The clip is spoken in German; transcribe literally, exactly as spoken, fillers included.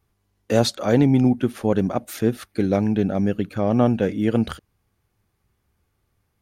Erst eine Minute vor dem Abpfiff gelang den Amerikanern der Ehrenträger